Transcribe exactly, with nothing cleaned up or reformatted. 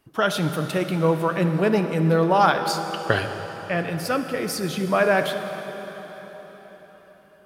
depression from taking over and winning in their lives. Right. And in some cases, you might actually